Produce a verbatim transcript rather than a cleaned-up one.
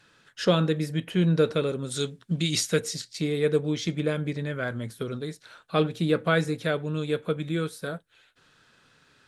Şu anda biz bütün datalarımızı bir istatistikçiye ya da bu işi bilen birine vermek zorundayız. Halbuki yapay zeka bunu yapabiliyorsa